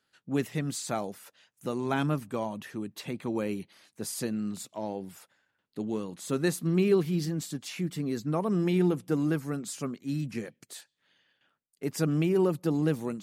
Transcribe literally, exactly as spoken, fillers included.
with himself the Lamb of God who would take away the sins of the world. So this meal he's instituting is not a meal of deliverance from Egypt. It's a meal of deliverance